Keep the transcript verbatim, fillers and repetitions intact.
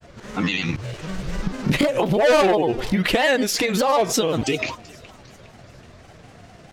I mean... Whoa! You can! This game's awesome! Dick.